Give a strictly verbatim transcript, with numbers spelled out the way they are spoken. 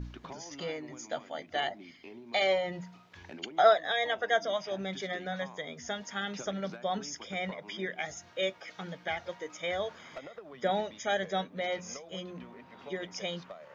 the skin and stuff like that. And uh, and I forgot to also mention another thing. Sometimes some of the bumps can appear as ick on the back of the tail. Don't try to dump meds in your tank